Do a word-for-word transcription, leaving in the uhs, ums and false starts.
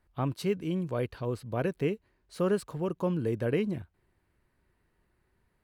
ᱟᱢ ᱪᱮᱫ ᱤᱧ ᱦᱳᱣᱟᱤᱴ ᱦᱟᱣᱩᱥ ᱵᱟᱨᱮᱛᱮ ᱥᱚᱨᱮᱥ ᱠᱷᱚᱵᱚᱨ ᱠᱚᱢ ᱞᱟᱹᱭ ᱫᱟᱲᱮᱭᱟᱧᱟ